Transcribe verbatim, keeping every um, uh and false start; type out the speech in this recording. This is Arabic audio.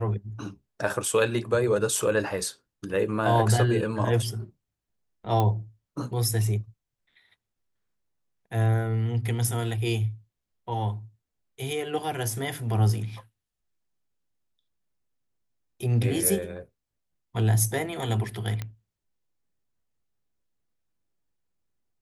اخر سؤال ليك بقى، يبقى ده السؤال الحاسم، لا اما اه، ده اكسب يا اللي اما اخسر. هيفصل. اه. بص يا سيدي. آم، ممكن مثلا اقول لك ايه. اه. ايه هي اللغة الرسمية في البرازيل؟ انجليزي آه، ولا اسباني ولا برتغالي؟